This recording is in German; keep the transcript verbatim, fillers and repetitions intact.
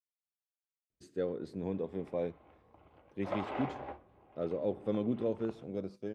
Ist, der, ist ein Hund auf jeden Fall richtig, richtig gut. Also auch wenn man gut drauf ist, um Gottes Willen.